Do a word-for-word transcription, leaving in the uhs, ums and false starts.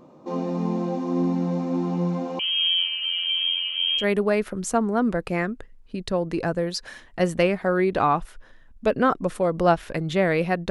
Straight away from some lumber camp, he told the others as they hurried off, but not before Bluff and Jerry had